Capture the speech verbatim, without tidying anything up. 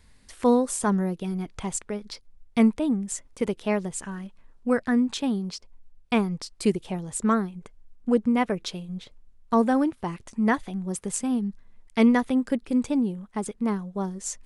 Full summer again at Testbridge, and things, to the careless eye, were unchanged, and, to the careless mind, would never change, although in fact nothing was the same, and nothing could continue as it now was.